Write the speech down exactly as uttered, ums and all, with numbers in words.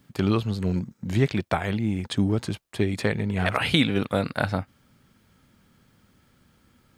Det lyder som sådan nogle virkelig dejlige ture til, til Italien i år. Ja, det var helt vildt, mand. Altså.